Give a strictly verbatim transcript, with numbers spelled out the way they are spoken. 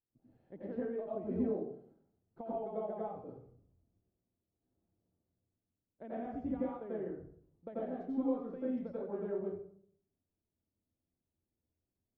and carried up a hill called Golgotha. And as he got there, they had two other thieves that were there with him.